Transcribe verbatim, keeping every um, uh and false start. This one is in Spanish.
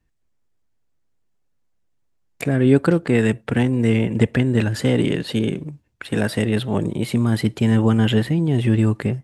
Claro, yo creo que depende, depende la serie. Si, si la serie es buenísima, si tiene buenas reseñas, yo digo que